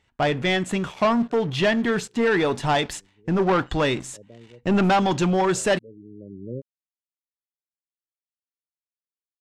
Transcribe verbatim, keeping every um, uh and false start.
by advancing harmful gender stereotypes in the workplace. In the memo, Demore said